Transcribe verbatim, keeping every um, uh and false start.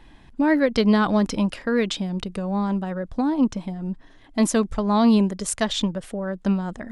Margaret did not want to encourage him to go on by replying to him, and so prolonging the discussion before the mother.